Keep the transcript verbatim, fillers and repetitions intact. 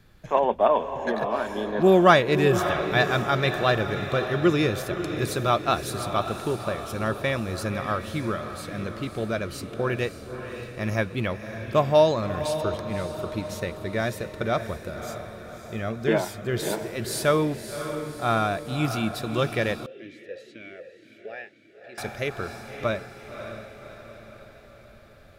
It's all about, you know, I mean... It's... Well, right, it is, though. I, I, I make light of it, but it really is, though. It's about us. It's about the pool players and our families and our heroes and the people that have supported it and have, you know, the hall owners, for you know, for Pete's sake, the guys that put up with us. You know, there's, yeah, there's, yeah. It's so uh, easy to look at it as this uh, flat piece of paper, but